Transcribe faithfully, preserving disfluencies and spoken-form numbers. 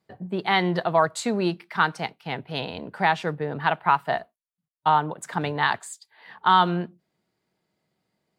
the end of our two-week content campaign, Crash or Boom, How to Profit on What's Coming Next. Um,